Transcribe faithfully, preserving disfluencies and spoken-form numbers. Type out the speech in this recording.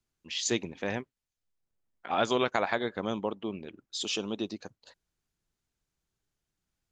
مش سجن، فاهم؟ عايز اقول لك على حاجه كمان برضو، ان السوشيال ميديا دي كانت